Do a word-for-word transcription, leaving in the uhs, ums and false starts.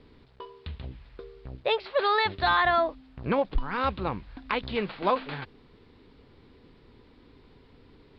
Thanks for the lift, Otto. No problem. I can float now.